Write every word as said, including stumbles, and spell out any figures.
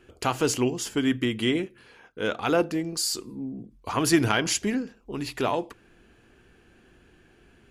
Toughes Los für die B G. Äh, allerdings haben sie ein Heimspiel und ich glaube,